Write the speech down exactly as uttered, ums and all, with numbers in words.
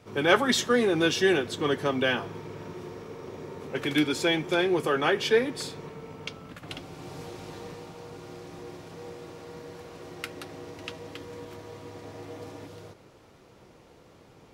And every screen in this unit is going to come down. I can do the same thing with our night shades.